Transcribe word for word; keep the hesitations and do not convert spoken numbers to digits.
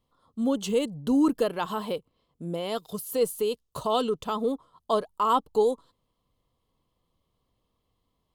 مجھے دور کر رہا ہے۔ میں غصے سے کھول اٹھا ہوں اور آپ کو